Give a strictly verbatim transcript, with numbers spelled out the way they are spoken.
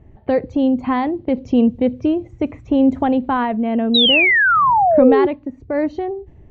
thirteen ten, fifteen fifty, sixteen twenty-five nanometers. Chromatic dispersion,